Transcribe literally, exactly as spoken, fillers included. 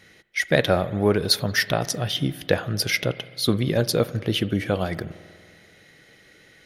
Später wurde es vom Staatsarchiv der Hansestadt sowie als öffentliche Bücherei genutzt.